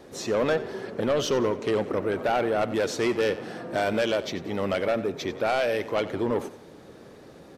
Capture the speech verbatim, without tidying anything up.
E non solo che un proprietario abbia sede eh, nella, in una grande città e qualcuno